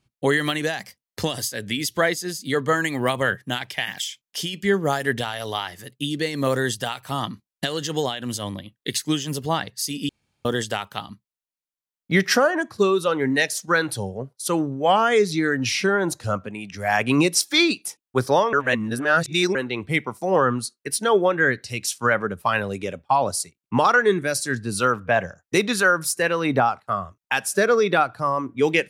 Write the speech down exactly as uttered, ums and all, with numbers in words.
or your money back. Plus, at these prices, you're burning rubber, not cash. Keep your ride or die alive at ebay motors dot com. Eligible items only. Exclusions apply. See ebay motors dot com. You're trying to close on your next rental, so why is your insurance company dragging its feet? With longer and mass renting paper forms, it's no wonder it takes forever to finally get a policy. Modern investors deserve better. They deserve steadily dot com. At steadily dot com, you'll get